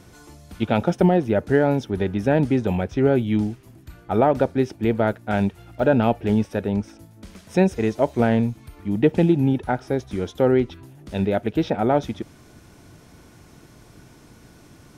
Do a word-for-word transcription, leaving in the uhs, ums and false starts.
You can customize the appearance with a design based on material U, allow gapless playback and other now playing settings. Since it is offline, you definitely need access to your storage, and the application allows you to